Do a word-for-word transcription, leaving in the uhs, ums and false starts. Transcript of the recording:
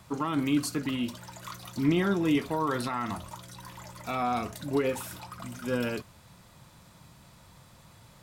run needs to be nearly horizontal uh, with the